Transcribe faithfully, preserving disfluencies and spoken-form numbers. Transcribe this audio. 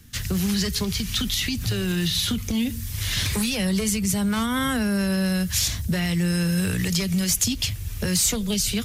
Vous vous êtes senti tout de suite euh, soutenu ? Oui, euh, les examens, euh, bah, le, le diagnostic euh, sur blessure.